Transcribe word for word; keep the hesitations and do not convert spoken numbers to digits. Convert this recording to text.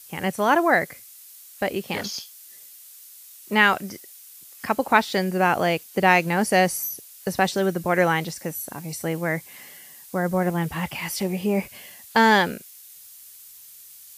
You can. It's a lot of work, but you can. Yes. Now, a couple questions about like the diagnosis, especially with the borderline, just because obviously we're we're a borderline podcast over here. Um,